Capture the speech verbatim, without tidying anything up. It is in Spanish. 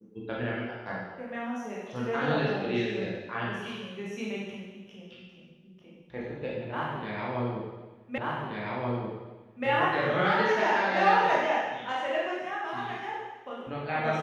Tú también ahorita cállate. ¿Qué me vas a hacer? Son Yo le años de devuelvo el experiencia, dinero. años. Decime, decime, ¿y qué? ¿Y qué? ¿Y qué? ¿Y qué? ¿Qué tú te me vas ¿Ah? a apuñalar o algo? ¿Me ¿Me vas a apuñalar o algo? ¿Me ¿Qué? vas a Porque ca me vas a callar? ¿Me vas a callar? Hacerle pues ya, ¿me vas a Y callar? Por no, la favor.